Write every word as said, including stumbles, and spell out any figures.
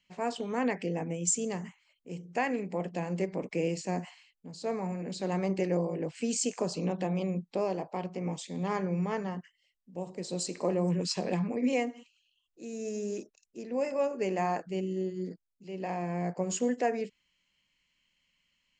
faz humana, que la medicina es tan importante porque esa, no somos no solamente lo, lo físico, sino también toda la parte emocional, humana. Vos que sos psicólogo lo sabrás muy bien. Y, y luego de la, del- de la consulta virtual,